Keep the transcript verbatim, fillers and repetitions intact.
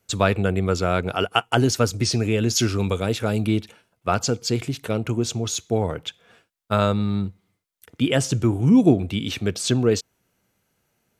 Zweiten, an dem wir sagen, alles, was ein bisschen realistischer im Bereich reingeht, war tatsächlich Gran Turismo Sport. Ähm, die erste Berührung, die ich mit Simracing